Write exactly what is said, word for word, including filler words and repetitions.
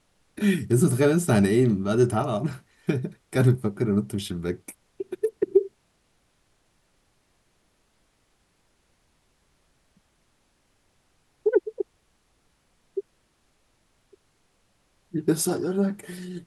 لسه تخيل لسه هنقيم بعد تعالى. كان بيفكر ينط من الشباك. لسه يقول لك